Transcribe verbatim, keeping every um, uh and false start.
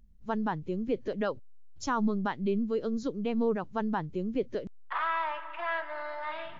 Văn bản tiếng Việt tự động. Chào mừng bạn đến với ứng dụng demo đọc văn bản tiếng Việt tự động.